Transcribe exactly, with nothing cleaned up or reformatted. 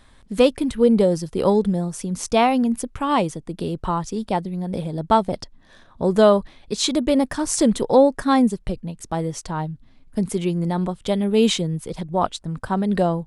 Vacant windows of the old mill seemed staring in surprise at the gay party gathering on the hill above it, although it should have been accustomed to all kinds of picnics by this time, considering the number of generations it had watched them come and go.